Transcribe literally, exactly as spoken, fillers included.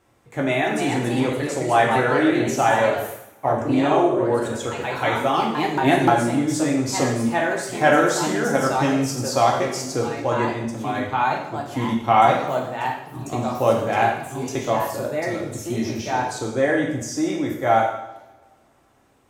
commands using the NeoPixel library inside of Arduino or in CircuitPython. And I'm using some headers here, header pins and sockets to plug it into my QT Py. Unplug that, take off the diffusion sheet. So there you can see we've got